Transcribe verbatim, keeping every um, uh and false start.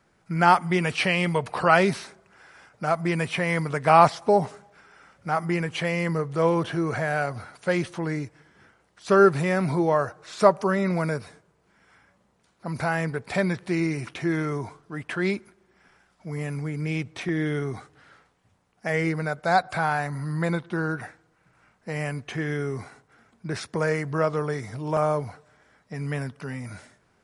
not being ashamed of Christ, not being ashamed of the gospel, not being ashamed of those who have faithfully served Him, who are suffering when it sometimes a tendency to retreat, when we need to, even at that time, minister and to display brotherly love in ministering.